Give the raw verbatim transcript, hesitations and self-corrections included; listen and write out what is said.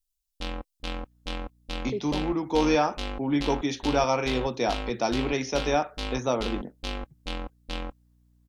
Iturburu kodea publikoki eskuragarri egotea eta libre izatea ez da berdina.